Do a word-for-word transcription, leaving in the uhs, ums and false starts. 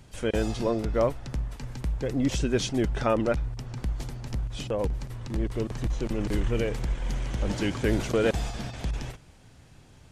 ferns long ago. Getting used to this new camera, so the ability to manoeuvre it and do things with it.